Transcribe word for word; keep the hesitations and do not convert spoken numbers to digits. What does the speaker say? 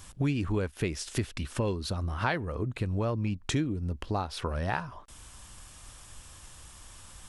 We who have faced fifty foes on the high road can well meet two in the Place Royale.